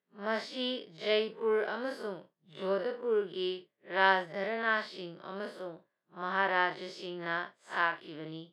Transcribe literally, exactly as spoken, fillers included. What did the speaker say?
ꯃꯁꯤ ꯖꯩꯄꯨꯔ ꯑꯃꯁꯨꯡ ꯖꯣꯙꯄꯨꯔꯒꯤ ꯔꯥꯖꯘꯔꯥꯅꯥꯁꯤꯡ ꯑꯃꯁꯨꯡ ꯃꯍꯥꯔꯥꯖꯥꯁꯤꯡꯅ ꯁꯥꯈꯤꯕꯅꯤ꯫